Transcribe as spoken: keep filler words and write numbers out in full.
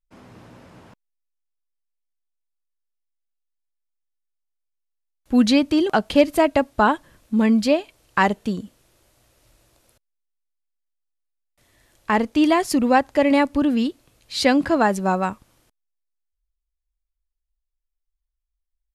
पूजेतील अखेरचा टप्पा म्हणजे आरती. आरतीला सुरुवात करण्यापूर्वी शंख वाजवावा.